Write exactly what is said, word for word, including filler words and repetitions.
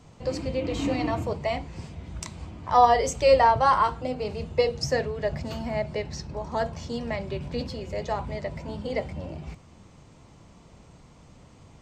तो उसके लिए टिश्यू इनफ होते हैं। और इसके अलावा आपने बेबी पिप्स ज़रूर रखनी है। पिप्स बहुत ही मैंडेटरी चीज़ है जो आपने रखनी ही रखनी है।